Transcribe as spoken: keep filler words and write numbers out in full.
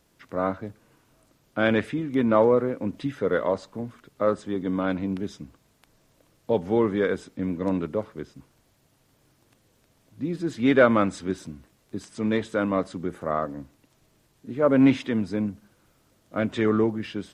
Sprache, eine viel genauere und tiefere Auskunft, als wir gemeinhin wissen, obwohl wir es im Grunde doch wissen. Dieses Jedermannswissen ist zunächst einmal zu befragen. Ich habe nicht im Sinn, ein theologisches